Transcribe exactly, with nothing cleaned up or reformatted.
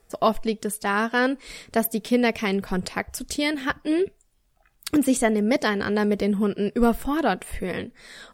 Oft liegt es daran, dass die Kinder keinen Kontakt zu Tieren hatten und sich dann im Miteinander mit den Hunden überfordert fühlen.